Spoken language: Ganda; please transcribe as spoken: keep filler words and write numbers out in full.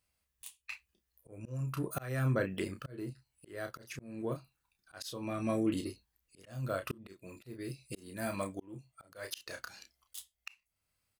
Omuntu ayambadde empale eya kacungwa asoma amawulire era ng'atudde ku ntebe erina amagulu aga kitaka.